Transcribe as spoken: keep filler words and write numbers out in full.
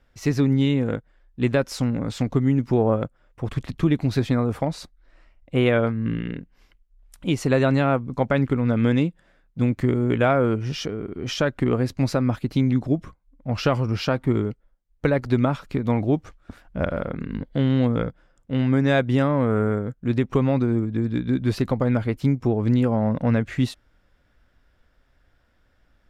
saisonnier. Euh, les dates sont, sont communes pour, euh, pour toutes les, tous les concessionnaires de France. Et, euh, et c'est la dernière campagne que l'on a menée. Donc euh, là, euh, ch- chaque responsable marketing du groupe, en charge de chaque euh, plaque de marque dans le groupe, euh, ont, euh, ont mené à bien euh, le déploiement de, de, de, de ces campagnes marketing pour venir en, en appui.